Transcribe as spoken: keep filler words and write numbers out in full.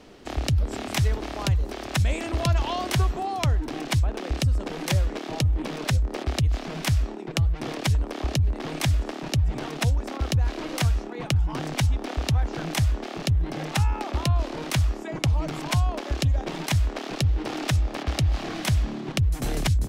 Let's see if he's able to find it. Maiden one on the board! By the way, this is a very offbeat way of playing. It's completely not good in a five minute game. Tina always on her back foot on Shreya, constantly keeping up the pressure. Oh! Oh! Same hunt. Oh! There's that.